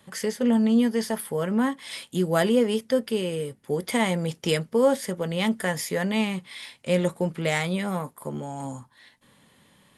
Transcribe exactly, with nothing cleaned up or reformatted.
acceso a los niños de esa forma. Igual y he visto que, pucha, en mis tiempos se ponían canciones en los cumpleaños como